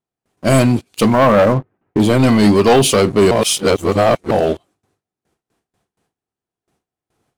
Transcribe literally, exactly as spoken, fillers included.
And tomorrow, his enemy would also be lost at the North Pole.